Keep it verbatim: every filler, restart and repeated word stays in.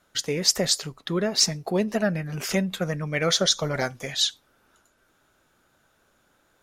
de esta estructura se encuentran en el centro de numerosos colorantes.